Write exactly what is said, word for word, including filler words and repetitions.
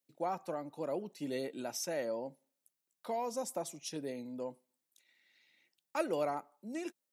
quattro è ancora utile la S E O? Cosa sta succedendo? Allora, nel